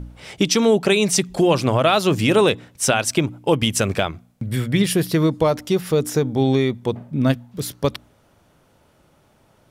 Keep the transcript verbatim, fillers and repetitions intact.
І чому українці кожного разу вірили царським обіцянкам? В більшості випадків це були спадкові